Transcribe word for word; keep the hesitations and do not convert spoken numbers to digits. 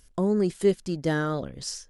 only fifty dollars.